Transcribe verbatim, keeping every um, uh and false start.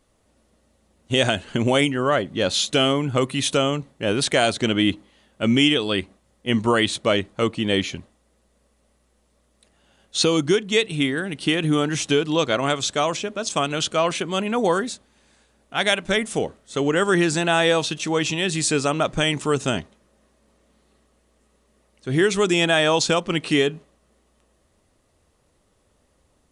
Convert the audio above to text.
Yeah, and Wayne, you're right. Yeah, Stone, Hokie Stone. Yeah, this guy's going to be immediately embraced by Hokie Nation. So a good get here, and a kid who understood, look, I don't have a scholarship. That's fine. No scholarship money, no worries. I got it paid for. So whatever his N I L situation is, he says, I'm not paying for a thing. So here's where the N I L's helping a kid